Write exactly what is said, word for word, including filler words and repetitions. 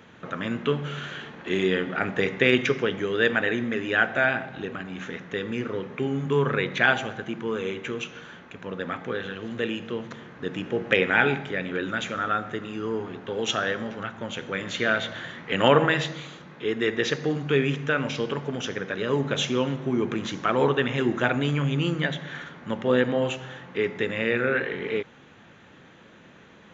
departamento. Eh, ante este hecho, pues yo de manera inmediata le manifesté mi rotundo rechazo a este tipo de hechos, que por demás pues es un delito de tipo penal que a nivel nacional han tenido, todos sabemos, unas consecuencias enormes. Eh, desde ese punto de vista, nosotros como Secretaría de Educación, cuyo principal orden es educar niños y niñas, no podemos eh, tener... Eh,